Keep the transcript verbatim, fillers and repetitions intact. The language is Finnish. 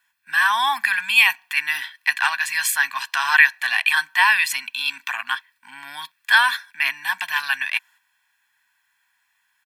Mä oon kyllä miettinyt, että alkaisi jossain kohtaa harjoittelemaan ihan täysin improna, mutta mennäänpä tällä nyt.